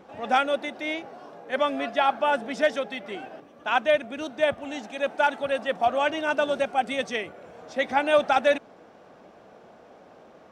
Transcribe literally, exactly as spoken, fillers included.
প্রধান অতিথি এবং মির্জা আব্বাস বিশেষ অতিথি, তাদের বিরুদ্ধে পুলিশ গ্রেপ্তার করে যে ফরওয়ার্ডিং আদালতে পাঠিয়েছে, সেখানেও তাদের